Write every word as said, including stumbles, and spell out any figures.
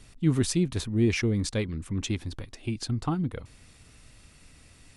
You've received a reassuring statement from Chief Inspector Heat some time ago.